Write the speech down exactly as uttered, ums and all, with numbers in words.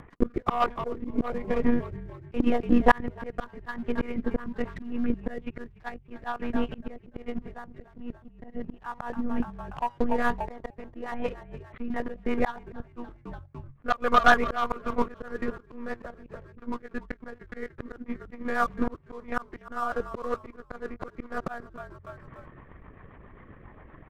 और इंडिया की जानिब से पाकिस्तान के लिए इंतजाम कश्मीर में सर्जिकल स्ट्राइक के दावे ने इंडिया के लिए इंतजाम कश्मीर की सरहदी आबादियों में खौफ पैदा कर दिया है। श्रीनगर से अपने मुताबिक रावलपिंडी के सरहदी सूबों में जम्मू के डिस्ट्रिक्ट मजिस्ट्रेट सिमरनजीत सिंह ने अपनी चोरियां पिछला और रोटी के सरहदी पट्टी में